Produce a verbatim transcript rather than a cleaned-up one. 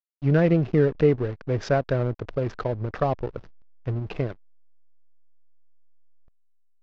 Uniting here at daybreak, they sat down at the place called Metropolis, and encamped.